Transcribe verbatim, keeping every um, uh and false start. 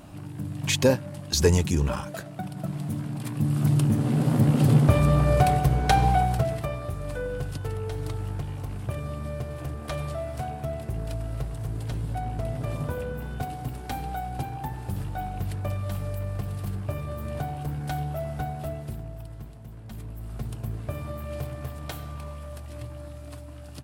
Čte Zdeněk Junák.